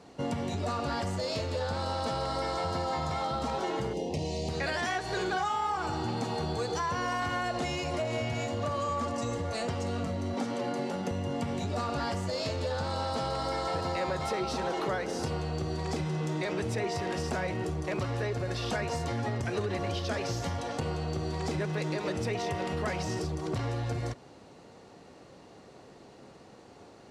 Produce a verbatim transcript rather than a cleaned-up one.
You are my Savior. And I ask the Lord, will I be able to enter? You are my Savior. The imitation of Christ. Invitation to sight, imitation of Christ. I knew that they shice. The imitation of Christ.